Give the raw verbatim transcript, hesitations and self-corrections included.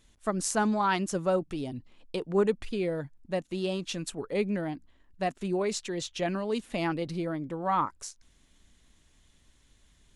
From some lines of Oppian, it would appear that the ancients were ignorant that the oyster is generally found adhering to rocks.